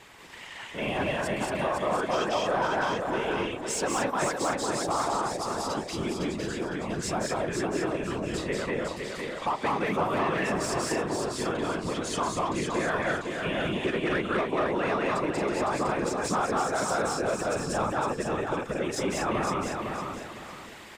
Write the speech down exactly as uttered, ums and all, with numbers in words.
And it's kind of a large shell with a semi-complex size T P U inside of it, really to popping the elements and doing just song there and you get a great great layout design. It's not exactly, but it's not a basic